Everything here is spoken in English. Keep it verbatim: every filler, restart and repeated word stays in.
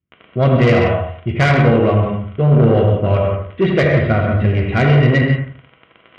One day off. You can't go wrong. Don't go overboard. Just exercise until you're tired, innit?